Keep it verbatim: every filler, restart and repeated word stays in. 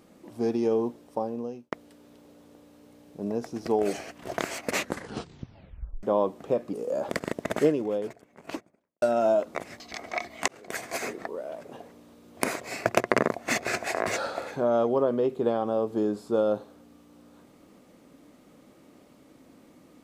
video finally. And this is old dog Peppy. Yeah. Anyway, uh, uh, what I make it out of is uh,